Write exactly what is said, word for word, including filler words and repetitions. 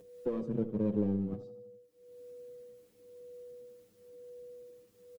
Te vas a recordarlo aún más.